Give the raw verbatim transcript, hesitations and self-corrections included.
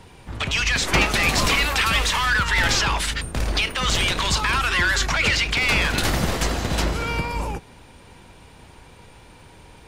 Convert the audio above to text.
But you just made things ten times harder for yourself. Get those vehicles out of there as quick as you can.